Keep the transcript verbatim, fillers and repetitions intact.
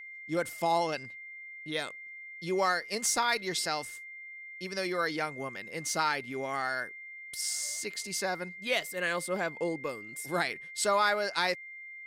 You had fallen. Yeah. You are inside yourself, even though you are a young woman. Inside, you are sixty-seven. Yes, and I also have old bones. Right. So I was I